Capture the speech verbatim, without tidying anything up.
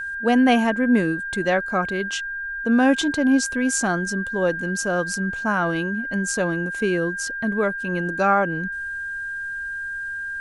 When they had removed to their cottage, the merchant and his three sons employed themselves in ploughing and sowing the fields and working in the garden.